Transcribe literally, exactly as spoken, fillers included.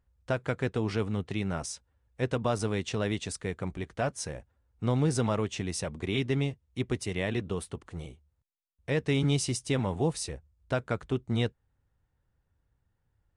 так как это уже внутри нас, это базовая человеческая комплектация, но мы заморочились апгрейдами и потеряли доступ к ней. Это и не система вовсе, так как тут нет